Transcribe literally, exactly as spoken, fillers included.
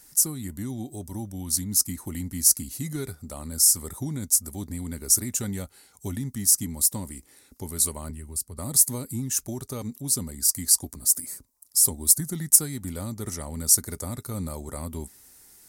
Co je bil ob robu zimskih olimpijskih iger danes vrhunec dvodnevnega srečanja Olimpijski mostovi, povezovanje gospodarstva in športa v zamejskih skupnostih. Sogostiteljica je bila državna sekretarka na uradu